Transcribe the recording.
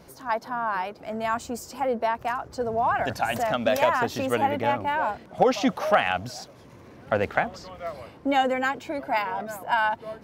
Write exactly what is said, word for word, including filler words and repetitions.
It's high tide, and now she's headed back out to the water. The tide's so, come back yeah, up, so she's, she's ready headed to go. Back out. Horseshoe crabs, are they crabs? No, they're not true crabs. Uh,